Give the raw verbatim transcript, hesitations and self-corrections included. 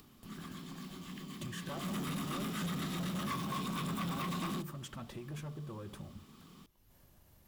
Die Stadt steht auf einem heiligen Grab von strategischer Bedeutung.